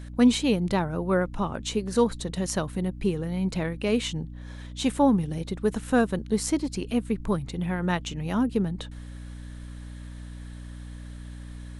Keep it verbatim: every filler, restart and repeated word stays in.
When she and Darrow were apart, she exhausted herself in appeal and interrogation. She formulated with a fervent lucidity every point in her imaginary argument.